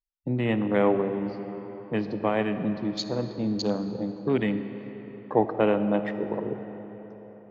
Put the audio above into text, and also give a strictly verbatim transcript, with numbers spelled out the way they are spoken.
Indian Railways is divided into seventeen zones including Kolkata Metro Rail.